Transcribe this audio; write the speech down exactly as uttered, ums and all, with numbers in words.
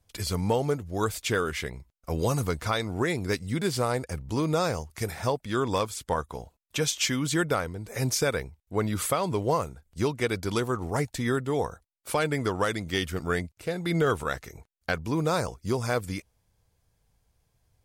is a moment worth cherishing. A one-of-a-kind ring that you design at Blue Nile can help your love sparkle. Just choose your diamond and setting. When you found the one, you'll get it delivered right to your door. Finding the right engagement ring can be nerve-wracking. At Blue Nile, you'll have the